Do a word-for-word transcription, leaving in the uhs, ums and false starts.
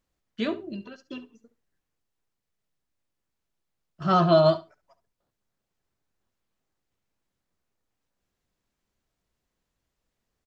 क्यों इंटरेस्ट क्यों नहीं? हाँ हाँ।